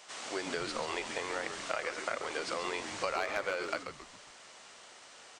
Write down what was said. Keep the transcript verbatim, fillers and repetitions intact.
Windows only thing, right? I guess it's not Windows only, but I have a, a